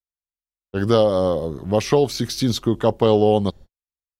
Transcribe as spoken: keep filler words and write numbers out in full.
Когда вошел в Сикстинскую капеллу, он